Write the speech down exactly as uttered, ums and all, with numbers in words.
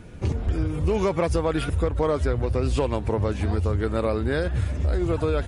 Długo pracowaliśmy w korporacjach, bo to z żoną prowadzimy to generalnie, także to jak